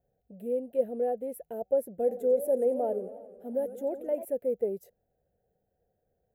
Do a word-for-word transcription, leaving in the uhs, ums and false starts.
गेन के हमरा दिस आपस बड़ जोर सँ नहि मारू। हमरा चोट लागि सकैत अछि।